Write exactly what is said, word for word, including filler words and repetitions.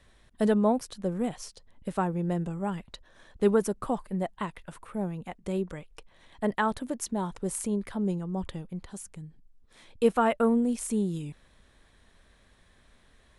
And amongst the rest, if I remember right, there was a cock in the act of crowing at daybreak, and out of its mouth was seen coming a motto in Tuscan, "If I only see you."